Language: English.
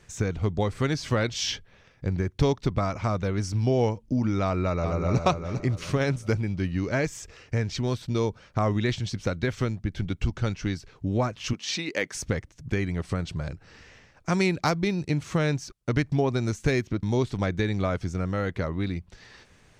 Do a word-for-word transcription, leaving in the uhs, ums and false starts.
said her boyfriend is French, and they talked about how there is more ooh la la la la la la, la in France than in the U S, and she wants to know how relationships are different between the two countries. What should she expect dating a French man? I mean, I've been in France a bit more than the States, but most of my dating life is in America, really.